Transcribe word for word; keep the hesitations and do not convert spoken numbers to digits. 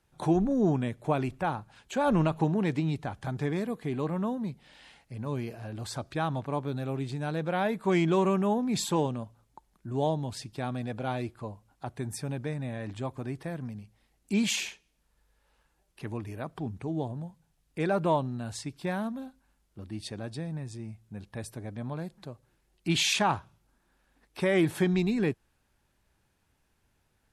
comune qualità, cioè hanno una comune dignità, tant'è vero che i loro nomi, e noi eh, lo sappiamo proprio nell'originale ebraico, i loro nomi sono, l'uomo si chiama in ebraico, attenzione bene, è il gioco dei termini, Ish, che vuol dire appunto uomo, e la donna si chiama, lo dice la Genesi nel testo che abbiamo letto, Isha, che è il femminile.